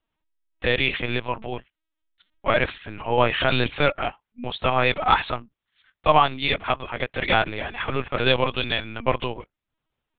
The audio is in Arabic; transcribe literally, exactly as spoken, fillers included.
تاريخي ليفربول، وعرف ان هو يخلي الفرقة مستوى يبقى احسن. طبعا دي برضه حاجات ترجع لي يعني حلول فردية برضه، ان ان برضه